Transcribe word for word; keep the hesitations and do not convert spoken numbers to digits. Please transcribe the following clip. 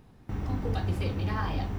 ก็กูปฏิเสธไม่ได้อะ